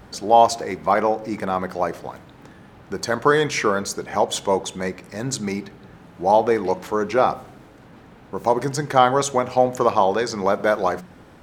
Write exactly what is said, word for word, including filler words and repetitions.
has lost a vital economic lifeline, the temporary insurance that helps folks make ends meet while they look for a job. Republicans in Congress went home for the holidays and let that life